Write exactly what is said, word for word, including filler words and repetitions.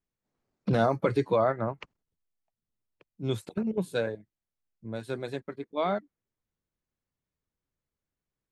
Não, particular, não. No stand não sei, mas, mas em particular,